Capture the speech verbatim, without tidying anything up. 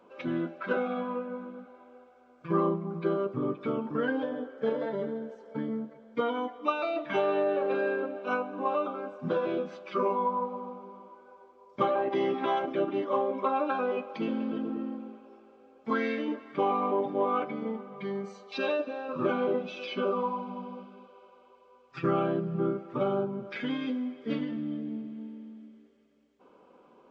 to come from the bottom grasping of my hand and was made strong by the hand of the Almighty. We forward in this generation, triumph and tree.